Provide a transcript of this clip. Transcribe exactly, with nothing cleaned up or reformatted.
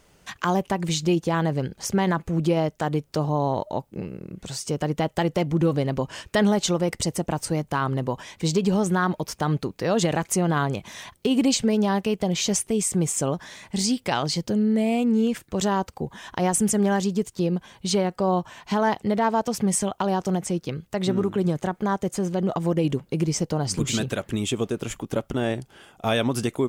Ale tak vždyť, já nevím, jsme na půdě tady toho, prostě tady té, tady té budovy, nebo tenhle člověk přece pracuje tam, nebo vždyť ho znám od tamtud, jo, že racionálně. I když mi nějaký ten šestý smysl říkal, že to není v pořádku. A já jsem se měla řídit tím, že jako, hele, nedává to smysl, ale já to necítím. Takže hmm. budu klidně trapná, teď se zvednu a odejdu, i když se to nesluší. Buďme trapný, život je trošku trapný. A já moc děkuji